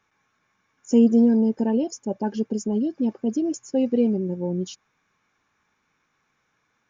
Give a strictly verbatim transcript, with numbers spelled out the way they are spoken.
Соединенное Королевство также признает необходимость своевременного уничтожения.